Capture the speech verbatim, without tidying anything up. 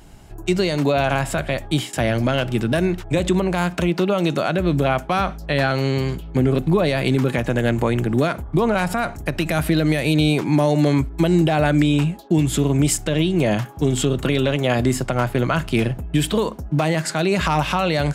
Itu yang gue rasa kayak ih sayang banget gitu. Dan gak cuman karakter itu doang gitu, ada beberapa yang menurut gue ya, ini berkaitan dengan poin kedua, gue ngerasa ketika filmnya ini mau mendalami unsur misterinya, unsur thrillernya di setengah film akhir, justru banyak sekali hal-hal yang